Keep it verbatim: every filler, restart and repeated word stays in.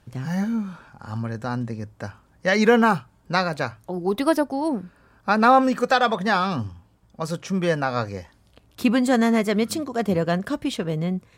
아유, 아무래도 안 되겠다. 야, 일어나. 나가자. 어, 어디 가자고? 아, 나만 믿고 따라봐 그냥. 어서 준비해 나가게. 기분 전환하자며 친구가 데려간 커피숍에는